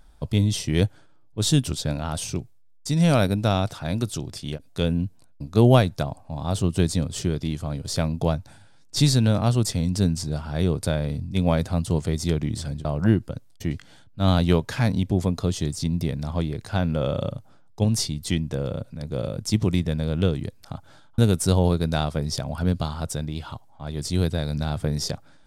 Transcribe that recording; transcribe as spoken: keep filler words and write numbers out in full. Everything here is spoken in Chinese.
编学，我是主持人阿树。今天要来跟大家谈一个主题，跟整个外岛阿树最近有去的地方有相关。其实呢，阿树前一阵子还有在另外一趟坐飞机的旅程，就到日本去。那有看一部分科学经典，然后也看了宫崎骏的那个吉卜力的那个乐园哈，那个之后会跟大家分享，我还没把它整理好啊，有机会再跟大家分享。